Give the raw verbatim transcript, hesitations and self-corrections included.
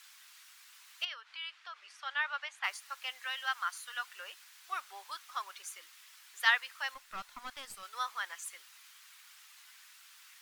এই অতিৰিক্ত বিচনাৰ বাবে স্বাস্থ্য কেন্দ্ৰই লোৱা মাচুলক লৈ মোৰ বহুত খং উঠিছিল, যাৰ বিষয়ে মোক প্ৰথমতে জনোৱা হোৱা নাছিল।